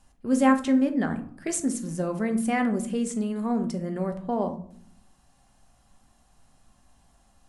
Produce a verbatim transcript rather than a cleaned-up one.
It was after midnight. Christmas was over, and Santa was hastening home to the North Pole.